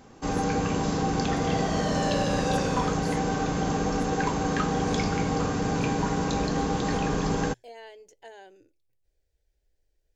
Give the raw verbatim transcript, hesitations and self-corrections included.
And um,